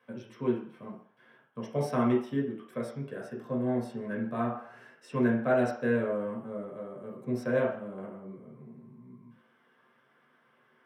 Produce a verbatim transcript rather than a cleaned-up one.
Bah, j'ai toujours enfin, non, je pense c'est un métier de toute façon qui est assez prenant si on n'aime pas si on n'aime pas l'aspect, heu heu heu heu, concert, hem